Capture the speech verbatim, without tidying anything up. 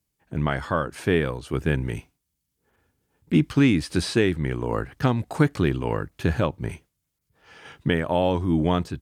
and my heart fails within me. Be pleased to save me, Lord. Come quickly, Lord, to help me. May all who want to